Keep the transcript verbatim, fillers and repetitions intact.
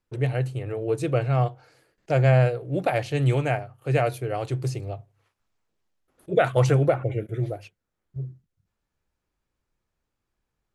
那边还是挺严重。我基本上大概五百升牛奶喝下去，然后就不行了。五百毫升，五百毫升不是五百升。